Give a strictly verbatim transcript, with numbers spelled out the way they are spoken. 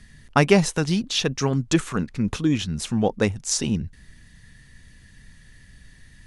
I guess that each had drawn different conclusions from what they had seen.